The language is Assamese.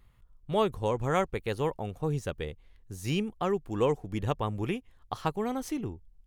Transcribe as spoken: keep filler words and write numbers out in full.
মই ঘৰ ভাড়াৰ পেকেজৰ অংশ হিচাপে জিম আৰু পুলৰ সুবিধা পাম বুলি আশা কৰা নাছিলোঁ।